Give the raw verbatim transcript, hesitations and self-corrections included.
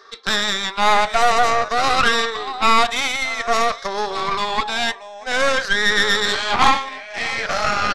Tena lavare adiva tolo de neze hamtira